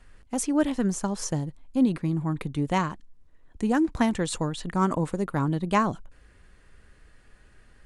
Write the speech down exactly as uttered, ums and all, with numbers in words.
As he would have himself said, any greenhorn could do that. The young planter's horse had gone over the ground at a gallop.